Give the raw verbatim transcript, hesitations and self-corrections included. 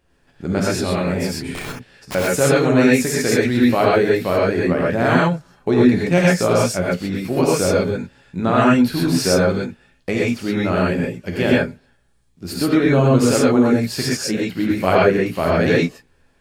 The message is on unanswered. That's seven one eight, six eight three, five eight five eight right now, or you can text us at three four seven, nine two seven, eight three nine eight. Again, the studio number is seven one eight, six eight three, five eight five eight.